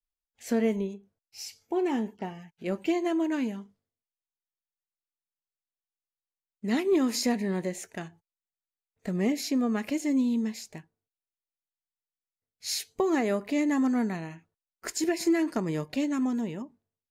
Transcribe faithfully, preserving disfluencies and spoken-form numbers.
それに、尻尾なんか余計なものよ。何をおっしゃるのですか、と雌牛も負けずに言いました。尻尾が余計なものなら、くちばしなんかも余計なものよ。